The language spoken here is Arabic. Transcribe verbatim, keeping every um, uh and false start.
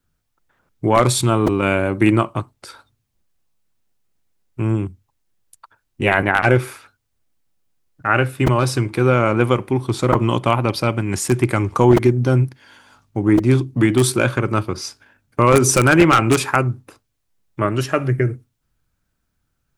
وارسنال آه، بينقط. امم يعني عارف عارف في مواسم كده ليفربول خسرها بنقطة واحدة بسبب ان السيتي كان قوي جدا وبيدوس بيدوس لآخر نفس. فهو السنة دي ما عندوش حد ما عندوش حد كده.